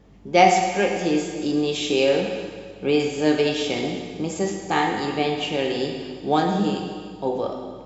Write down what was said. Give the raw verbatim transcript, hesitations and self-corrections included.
Despite his initial reservation, Missus Tan eventually won him over.